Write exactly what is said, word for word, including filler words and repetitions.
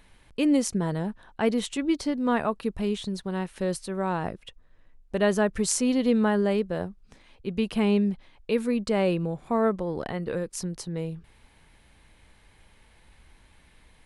In this manner, I distributed my occupations when I first arrived, but as I proceeded in my labour, it became every day more horrible and irksome to me.